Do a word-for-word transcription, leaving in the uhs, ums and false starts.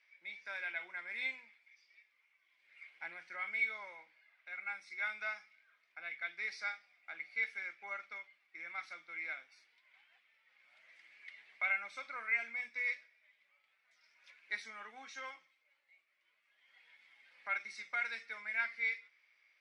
Mixta de la Laguna Merín, a nuestro amigo Hernán Siganda, a la alcaldesa, al jefe de puerto y demás autoridades. Para nosotros realmente es un orgullo participar de este homenaje